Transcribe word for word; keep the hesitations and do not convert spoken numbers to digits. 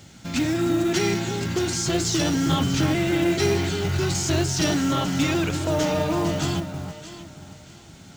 Beauty, who says you're not pretty? Who says you're not beautiful?